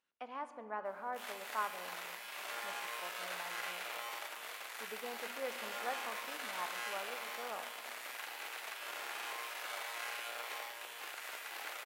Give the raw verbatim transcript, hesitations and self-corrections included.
It has been rather hard for your father and me, Missus Fulton reminded me. We began to fear some dreadful thing had happened to our little girl.